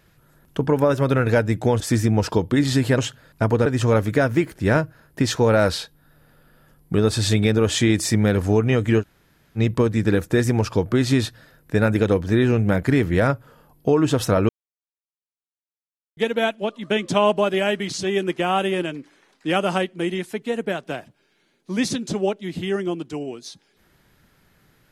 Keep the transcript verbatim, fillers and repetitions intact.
Το προβάδισμα των εργατικών στις δημοσκοπήσεις έχει ανώσει από τα ειδησιογραφικά δίκτυα της χώρας. Μιλώντας σε συγκέντρωση στη Μελβούρνη, ο κ. είπε ότι οι τελευταίες δημοσκοπήσεις δεν αντικατοπτρίζουν με ακρίβεια όλους τους Αυστραλούς. Forget about what you're being told by the A B C and the Guardian and the other hate media. Forget about that. Listen to what you're hearing on the doors.